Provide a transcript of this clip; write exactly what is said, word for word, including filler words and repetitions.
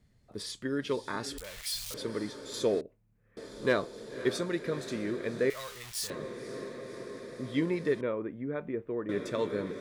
the spiritual aspects of somebody's soul. Now, if somebody comes to you and they are in sin, you need to know that you have the authority to tell them